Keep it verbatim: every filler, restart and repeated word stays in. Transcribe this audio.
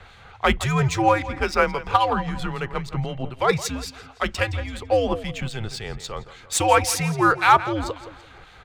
I do enjoy, because I'm a power user when it comes to mobile devices, I tend to use all the features in a Samsung. So I see where Apple's